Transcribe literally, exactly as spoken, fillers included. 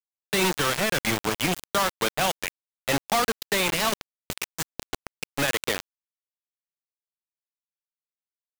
things are ahead of you when you start with helping. And part of staying healthy is medication.